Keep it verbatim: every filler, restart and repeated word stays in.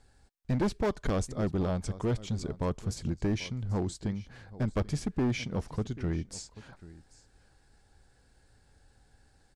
In this podcast I will answer questions about facilitation, hosting and participation of Cottage Reads.